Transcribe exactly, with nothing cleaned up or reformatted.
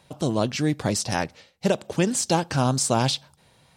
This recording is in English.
the luxury price tag. Hit up quince.com slash